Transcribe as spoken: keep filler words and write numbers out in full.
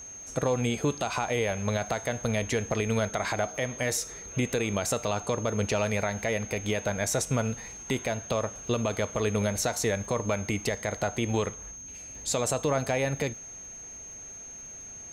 Roni Huta H E N mengatakan pengajuan perlindungan terhadap M S diterima setelah korban menjalani rangkaian kegiatan asesmen di kantor Lembaga Perlindungan Saksi dan Korban di Jakarta Timur. Salah satu rangkaian kegiatan